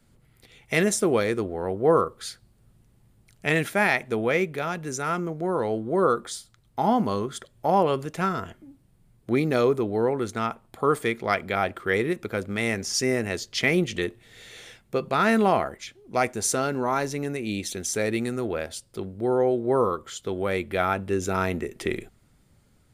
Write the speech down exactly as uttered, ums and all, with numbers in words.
And it's the way the world works. And in fact, the way God designed the world works almost all of the time. We know the world is not perfect like God created it because man's sin has changed it. But by and large, like the sun rising in the east and setting in the west, the world works the way God designed it to.